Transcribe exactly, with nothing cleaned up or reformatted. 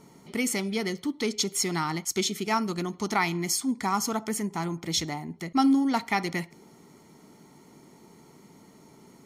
presa in via del tutto eccezionale, specificando che non potrà in nessun caso rappresentare un precedente. Ma nulla accade per